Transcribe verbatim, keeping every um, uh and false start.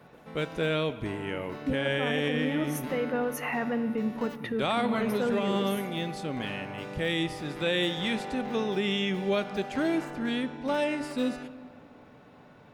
But they'll be okay. No, animal stables haven't been put to Darwin was wrong use. In so many cases. They used to believe what the truth replaces.